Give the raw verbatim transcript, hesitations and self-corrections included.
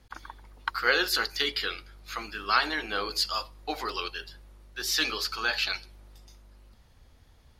Credits are taken from the liner notes of "Overloaded", the singles collection.